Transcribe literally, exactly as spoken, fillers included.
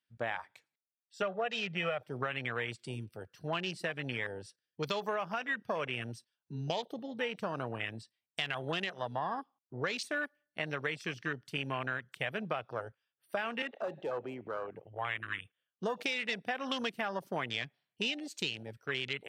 back. So what do you do after running a race team for twenty-seven years with over one hundred podiums, multiple Daytona wins, and a win at Le Mans? Racer and the Racers Group team owner, Kevin Buckler, founded Adobe Road Winery. Located in Petaluma, California, he and his team have created